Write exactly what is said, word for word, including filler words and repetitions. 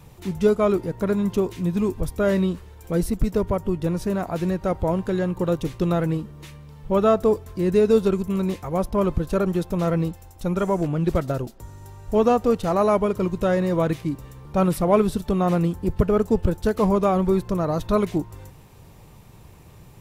ఉద్యోగాలు ఎక్కడి నుంచో నిధులు వస్తాయని వైసీపీతో పాటు జనసేన అధినేత పవన్ కళ్యాణ్ కూడా చెబుతున్నారని, హోదాతో ఏదేదో జరుగుతుందని అవాస్తవాలు ప్రచారం చేస్తున్నారని చంద్రబాబు మండిపడ్డారు. హోదాతో చాలా లాభాలు కలుగుతాయనే వారికి తాను సవాల్ విసురుతున్నానని, ఇప్పటివరకు ప్రత్యేక హోదా అనుభవిస్తున్న రాష్ట్రాలకు